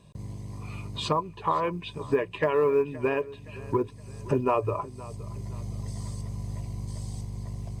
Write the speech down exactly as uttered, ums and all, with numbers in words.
Sometimes their caravan met with another.